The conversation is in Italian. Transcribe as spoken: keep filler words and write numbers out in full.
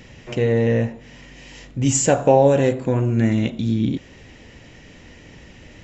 che dissapore con i